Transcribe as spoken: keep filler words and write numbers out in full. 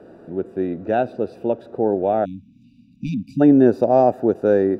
with the gasless flux core wire. You clean this off with a